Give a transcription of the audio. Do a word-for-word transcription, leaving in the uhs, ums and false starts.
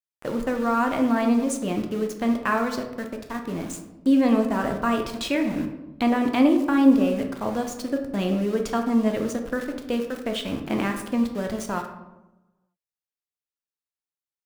that with a rod and line in his hand he would spend hours of perfect happiness, even without a bite to cheer him. And on any fine day that called us to the plain, we would tell him that it was a perfect day for fishing and ask him to let us off.